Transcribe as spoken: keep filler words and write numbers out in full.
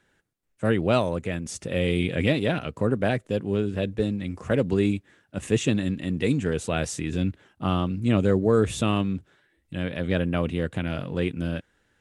very well against a, again, yeah, a quarterback that was had been incredibly efficient and, and dangerous last season. Um, you know, there were some, you know, I've got a note here kind of late in the